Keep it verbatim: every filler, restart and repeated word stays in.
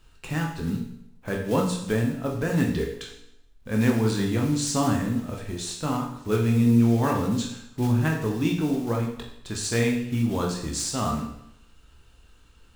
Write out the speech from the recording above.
Captain had once been a Benedict, and there was a young scion of his stock living in New Orleans who had the legal right to say he was his son.